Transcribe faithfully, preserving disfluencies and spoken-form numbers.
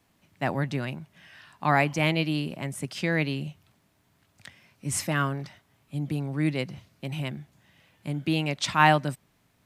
that we're doing. Our identity and security is found in being rooted in him and being a child of